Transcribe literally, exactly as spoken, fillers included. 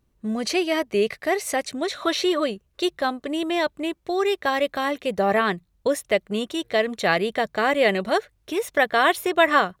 मुझे यह देखकर सचमुच खुशी हुई कि कंपनी में अपने पूरे कार्यकाल के दौरान उस तकनीकी कर्मचारी का कार्य अनुभव किस प्रकार से बढ़ा।